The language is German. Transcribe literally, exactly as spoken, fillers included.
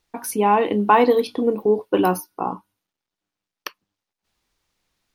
Axial in beide Richtungen hoch belastbar.